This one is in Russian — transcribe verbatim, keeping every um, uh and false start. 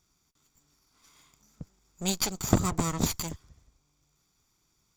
митинг в хабаровске